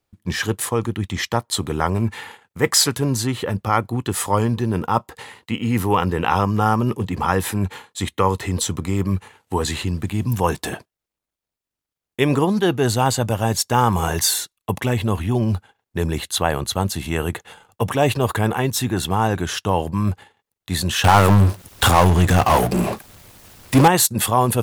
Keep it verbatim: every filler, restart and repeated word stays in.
in Schrittfolge durch die Stadt zu gelangen, wechselten sich ein paar gute Freundinnen ab, die Ivo an den Arm nahmen und ihm halfen, sich dorthin zu begeben, wo er sich hinbegeben wollte. Im Grunde besaß er bereits damals, obgleich noch jung, nämlich zweiundzwanzigjährig, obgleich noch kein einziges Mal gestorben, diesen Charme trauriger Augen. Die meisten Frauen